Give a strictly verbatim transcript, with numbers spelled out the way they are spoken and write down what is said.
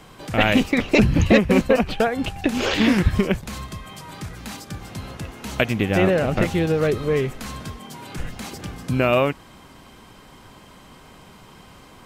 Alright. I can get out. Stay there, I'll take you the right way. No.